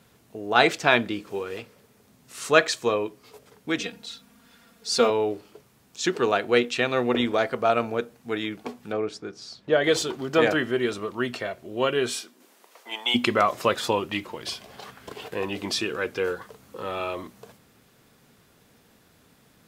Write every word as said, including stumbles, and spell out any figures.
Lifetime Decoy, Flex Float, Widgeons. So super lightweight. Chandler, what do you like about them? What what do you notice that's... Yeah, I guess we've done yeah. three videos, but recap. What is unique about Flex Float decoys? And you can see it right there. Um,